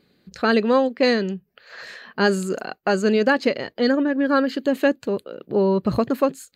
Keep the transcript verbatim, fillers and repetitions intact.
צריכה לגמור, כן. אז, אז אני יודעת שאין הרבה גמירה משותפת, או, או פחות נפוץ.